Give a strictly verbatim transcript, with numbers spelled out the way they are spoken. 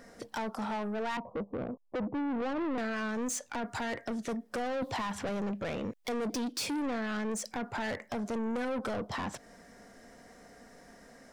alcohol relaxes you. The D one neurons are part of the go pathway in the brain, and the D two neurons are part of the no-go pathway.